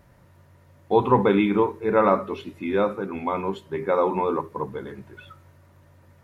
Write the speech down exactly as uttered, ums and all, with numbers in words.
Otro peligro era la toxicidad en humanos de cada uno de los propelentes.